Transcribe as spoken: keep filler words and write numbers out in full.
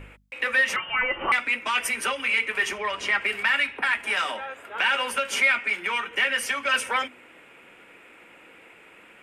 Division champion, boxing's only eight division world champion, Manny Pacquiao battles the champion, Yordenis Ugas from